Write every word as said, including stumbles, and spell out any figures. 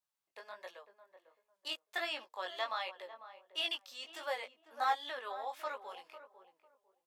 കിട്ടുന്നുണ്ടല്ലോ. ഇത്രയും കൊല്ലമായിട്ട് എനിക്ക് ഇതുവരെ നല്ലൊരു ഓഫർ പോലും കിട്ടും.